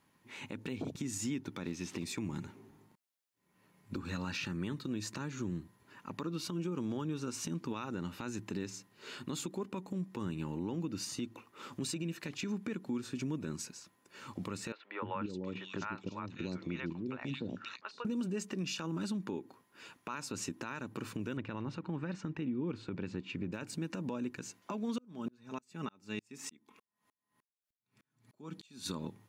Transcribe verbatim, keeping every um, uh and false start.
é pré-requisito para a existência humana. Do relaxamento no estágio um, a produção de hormônios acentuada na fase três, nosso corpo acompanha ao longo do ciclo um significativo percurso de mudanças. O processo biológico por detrás do ato resumir é complexo, mas podemos destrinchá-lo mais um pouco. Passo a citar, aprofundando aquela nossa conversa anterior sobre as atividades metabólicas, alguns hormônios relacionados a esse ciclo. Cortisol